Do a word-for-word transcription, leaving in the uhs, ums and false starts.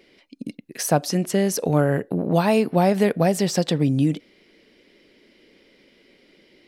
substances, or why why have there why is there such a renewed